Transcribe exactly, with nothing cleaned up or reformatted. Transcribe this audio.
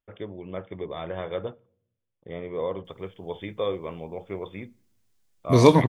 مركب، والمركب بيبقى عليها غدا، يعني بيبقى برضه تكلفته بسيطة، بيبقى الموضوع فيه بسيط. بالظبط. اه.